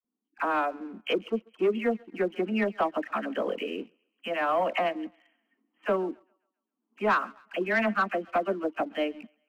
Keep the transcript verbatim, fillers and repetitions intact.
um, it just gives your, you're giving yourself accountability, you know? And so, yeah, a year and a half I struggled with something,